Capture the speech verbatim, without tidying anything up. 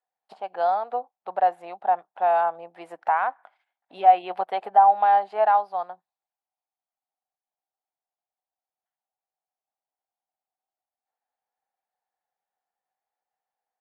chegando do Brasil pra, pra me visitar. E aí eu vou ter que dar uma geralzona.